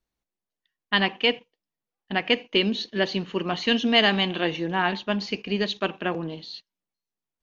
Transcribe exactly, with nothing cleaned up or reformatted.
En aquest, en aquest temps, les informacions merament regionals van ser crides per pregoners.